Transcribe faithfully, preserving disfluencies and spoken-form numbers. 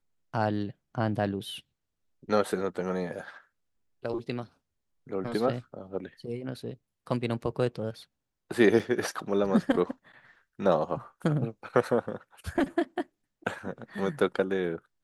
Al andaluz. No sé, no tengo ni idea. La última. ¿La No última? sé. Ah, dale. Sí, no sé. Combina un poco de todas. Sí, es como la más pro. No. Me toca leer.